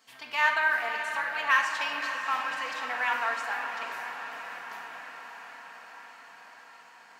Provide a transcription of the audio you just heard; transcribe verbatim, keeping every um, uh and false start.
together, and it certainly has changed the conversation around our cemetery.